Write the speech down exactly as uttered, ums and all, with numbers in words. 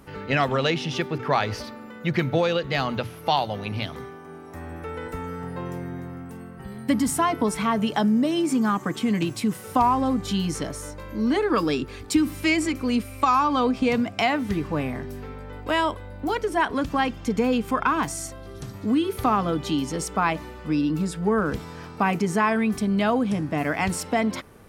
in our relationship with Christ, you can boil it down to following Him. The disciples had the amazing opportunity to follow Jesus, literally, to physically follow Him everywhere. Well, what does that look like today for us? We follow Jesus by reading His Word, by desiring to know Him better and spend time